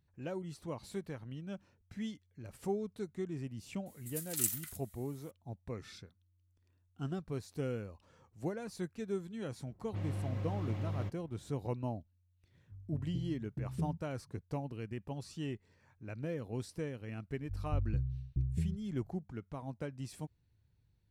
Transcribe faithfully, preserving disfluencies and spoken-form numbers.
là où l'histoire se termine, puis La Faute que les éditions Liana Levy proposent en poche. Un imposteur, voilà ce qu'est devenu à son corps défendant le narrateur de ce roman. Oubliez le père fantasque, tendre et dépensier, la mère austère et impénétrable. Fini le couple parental dysfonctionnel.